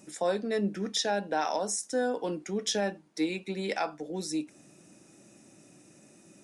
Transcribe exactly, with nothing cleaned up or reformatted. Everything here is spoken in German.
folgenden Duca d'Aoste und Duca degli Abruzzi.